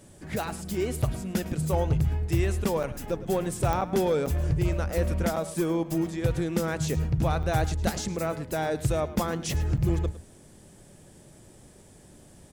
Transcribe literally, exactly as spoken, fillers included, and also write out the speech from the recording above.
Хаски собственной персоной, дестройер, да полный собою. И на этот раз все будет иначе. Подачи тащим, разлетаются панчи. Нужно